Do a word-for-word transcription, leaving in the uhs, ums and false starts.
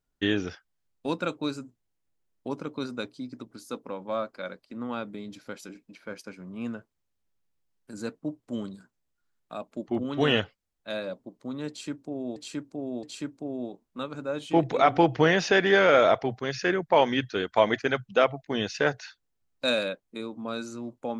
Beleza. Outra coisa, outra coisa daqui que tu precisa provar, cara, que não é bem de festa, de festa junina, mas é pupunha. A pupunha Pupunha? é, a pupunha é tipo, tipo, tipo, na verdade, Pupu- A eu pupunha seria, a pupunha seria o palmito. O palmito ainda dá pupunha, certo? é, eu, mas o